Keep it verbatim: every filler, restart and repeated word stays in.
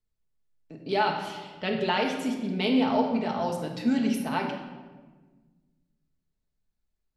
Ja, dann gleicht sich die Menge auch wieder aus. Natürlich sage